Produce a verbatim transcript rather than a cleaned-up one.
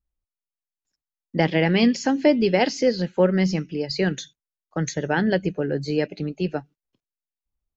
Darrerament s'han fet diverses reformes i ampliacions, conservant la tipologia primitiva.